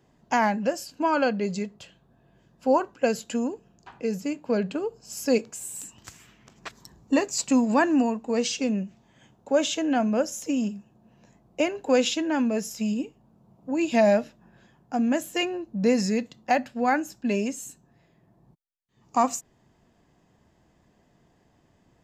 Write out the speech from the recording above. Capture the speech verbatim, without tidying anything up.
and the smaller digit. four plus two is equal to six. Let's do one more question. Question number C. In question number C, we have a missing digit at ones place of